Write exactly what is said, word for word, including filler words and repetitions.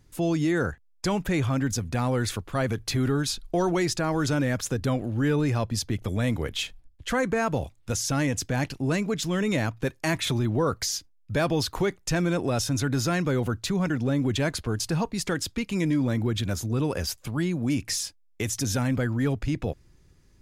full year. Don't pay hundreds of dollars for private tutors or waste hours on apps that don't really help you speak the language. Try Babbel, the science-backed language learning app that actually works. Babbel's quick ten-minute lessons are designed by over two hundred language experts to help you start speaking a new language in as little as three weeks. It's designed by real people.